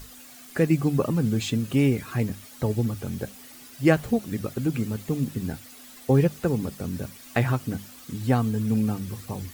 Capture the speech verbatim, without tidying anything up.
ꯀꯔꯤꯒꯨꯝꯕ ꯑꯃ ꯂꯣꯏꯁꯤꯟꯒꯦ ꯍꯥꯏꯅ ꯇꯧꯕ ꯃꯇꯝꯗ ꯌꯥꯊꯣꯛꯂꯤꯕ ꯑꯗꯨꯒꯤ ꯃꯇꯨꯡ ꯏꯟꯅ ꯑꯣꯏꯔꯛꯇꯕ ꯃꯇꯝꯗ ꯑꯩꯍꯥꯛꯅ ꯌꯥꯝꯅ ꯅꯨꯡꯅꯥꯡꯕ ꯐꯥꯎꯏ ꯫